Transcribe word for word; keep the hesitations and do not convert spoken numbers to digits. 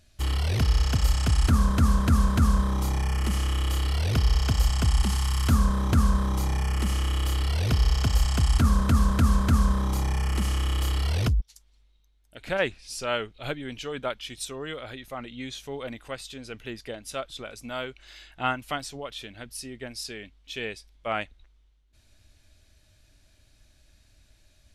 Okay, so I hope you enjoyed that tutorial. I hope you found it useful. Any questions, then please get in touch, let us know. And thanks for watching. Hope to see you again soon. Cheers. Bye.